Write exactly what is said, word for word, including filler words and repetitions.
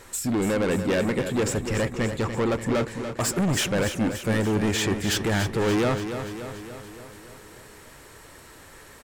szülő nevel egy gyermeket, ugye ezt a gyereknek gyakorlatilag az önismeretű fejlődését is gátolja,